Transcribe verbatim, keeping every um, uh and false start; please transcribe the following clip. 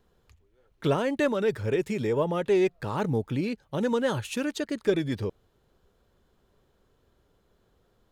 ક્લાયન્ટે મને ઘરેથી લેવા માટે એક કાર મોકલી અને મને આશ્ચર્યચકિત કરી દીધો.